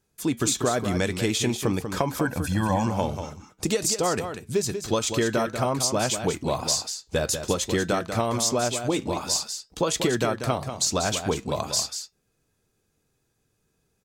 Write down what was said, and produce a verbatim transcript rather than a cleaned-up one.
prescribe you medication from the comfort of your own home. To get started, visit plushcare.com slash weight loss. That's plushcare.com slash weight loss. plushcare.com slash weight loss.